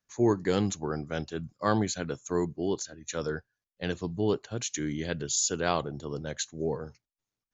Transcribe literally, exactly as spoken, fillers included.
Before guns were invented, armies had to throw bullets at each other, and if a bullet touched you, you had to sit out until the next war.